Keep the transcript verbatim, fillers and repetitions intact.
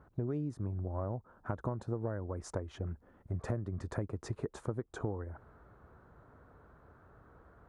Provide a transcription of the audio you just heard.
Louise, meanwhile, had gone to the railway station, intending to take a ticket for Victoria.